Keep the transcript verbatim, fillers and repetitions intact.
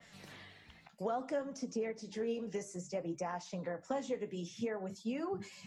Welcome to Dare to Dream. This is Debbie Dashinger. Pleasure to be here with you